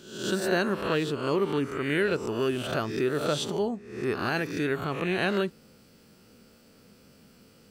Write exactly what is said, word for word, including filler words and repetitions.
Since then, her plays have notably premiered at the Williamstown Theatre Festival, the Atlantic Theatre Company, and Lincoln.